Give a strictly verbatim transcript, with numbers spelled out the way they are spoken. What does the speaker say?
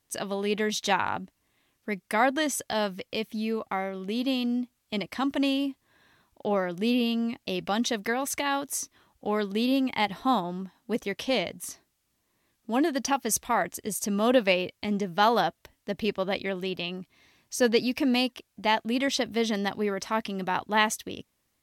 of a leader's job, regardless of if you are leading in a company or leading a bunch of Girl Scouts or leading at home with your kids. One of the toughest parts is to motivate and develop the people that you're leading so that you can make that leadership vision that we were talking about last week.